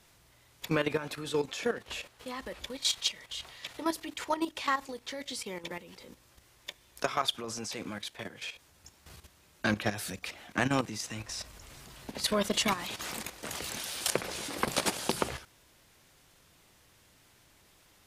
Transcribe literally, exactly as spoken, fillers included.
He might have gone to his old church. Yeah, but which church? There must be twenty Catholic churches here in Reddington. The hospital's in Saint Mark's Parish. I'm Catholic. I know these things. It's worth a try.